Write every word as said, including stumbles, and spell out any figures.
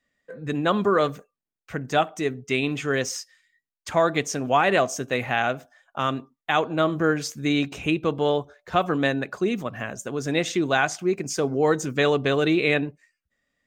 the number of productive, dangerous targets and wideouts that they have um, outnumbers the capable cover men that Cleveland has. That was an issue last week. And so Ward's availability and